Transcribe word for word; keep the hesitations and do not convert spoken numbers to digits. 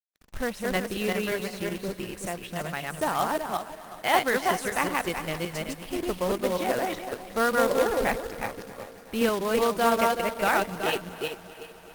person that the universe, with the exception of myself, ever suspected Ned to be capable of legitimate verbal or practical. The old bulldog at the garden gate